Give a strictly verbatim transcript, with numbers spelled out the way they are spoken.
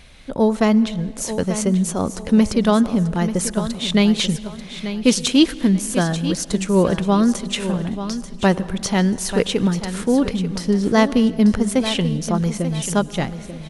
or vengeance for this insult committed on him by the Scottish nation. His chief concern was to draw advantage from it, by the pretence which it might afford him to levy impositions on his own subjects.